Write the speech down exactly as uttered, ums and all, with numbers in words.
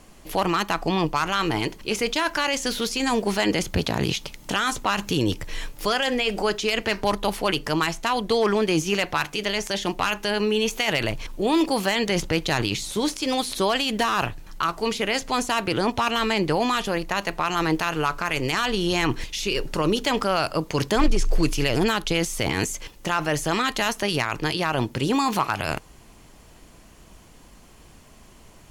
format acum în Parlament, este cea care să susțină un guvern de specialiști, transpartinic, fără negocieri pe portofolii, că mai stau două luni de zile partidele să-și împartă ministerele. Un guvern de specialiști susținut solidar, acum și responsabil în Parlament de o majoritate parlamentară la care ne aliem și promitem că purtăm discuțiile în acest sens, traversăm această iarnă, iar în primăvară